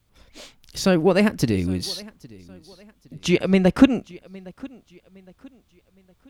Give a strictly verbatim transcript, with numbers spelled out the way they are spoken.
So what they had to do was, do you, I mean, they couldn't. I mean, they couldn't. I mean, they couldn't. I mean, they couldn't.